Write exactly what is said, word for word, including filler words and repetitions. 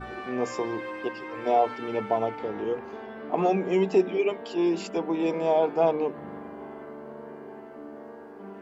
Nasıl yaşadım, ne yaptım yine bana kalıyor. Ama um- ümit ediyorum ki işte bu yeni yerde hani